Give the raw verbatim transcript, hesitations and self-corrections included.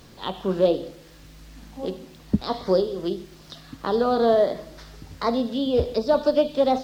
à Couveille. À Couveille, oui. Alors, euh, elle dit, je peut-être te